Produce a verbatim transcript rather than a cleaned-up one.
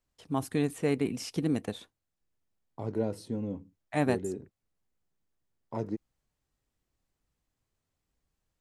masküleniteyle ilişkili midir? Agresyonu Evet. böyle